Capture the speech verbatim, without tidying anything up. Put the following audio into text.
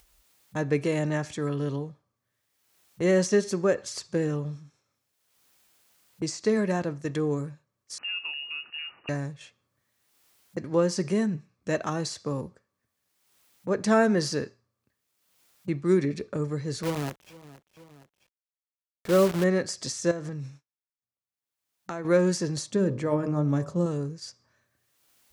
I began after a little. Yes, it's a wet spell. He stared out of the door. Dash. It was again that I spoke. What time is it? He brooded over his watch. Twelve minutes to seven. I rose and stood drawing on my clothes.